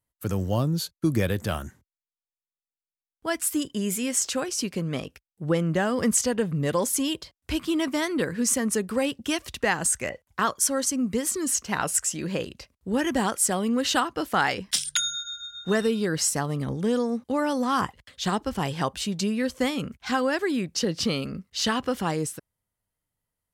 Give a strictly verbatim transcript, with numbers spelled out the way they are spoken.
for the ones who get it done. What's the easiest choice you can make? Window instead of middle seat? Picking a vendor who sends a great gift basket? Outsourcing business tasks you hate? What about selling with Shopify? Whether you're selling a little or a lot, Shopify helps you do your thing, however you cha-ching. Shopify is the